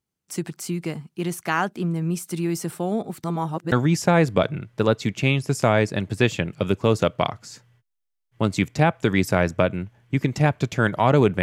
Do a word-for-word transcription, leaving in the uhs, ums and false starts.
zu überzeugen, ihr Geld in einem mysteriösen Fonds auf der Maha. A resize button that lets you change the size and position of the close-up box. Once you've tapped the resize button, you can tap to turn auto advance